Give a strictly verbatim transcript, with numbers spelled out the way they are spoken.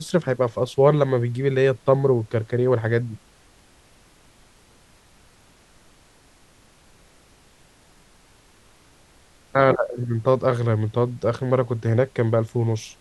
المصرف هيبقى في اسوان لما بتجيب اللي هي التمر والكركديه والحاجات دي. لا لا، المنطاد اغلى. المنطاد اخر مره كنت هناك كان ب ألف ونص.